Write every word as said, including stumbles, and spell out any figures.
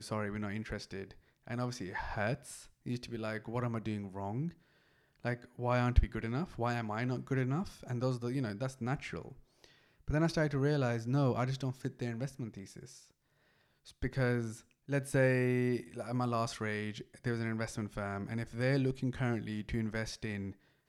sorry, we're not interested. And obviously it hurts. You used to be like, what am I doing wrong? Like, why aren't we good enough? Why am I not good enough? And those, the, you know, that's natural. But then I started to realize, no, I just don't fit their investment thesis. It's because let's say at my last rage, there was an investment firm, and if they're looking currently to invest in